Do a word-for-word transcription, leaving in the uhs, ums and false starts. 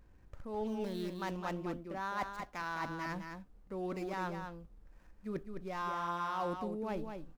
พรุ่งนี้มันวันหยุดราชการนะรู้หรือยังหยุดหยุดยาวด้วย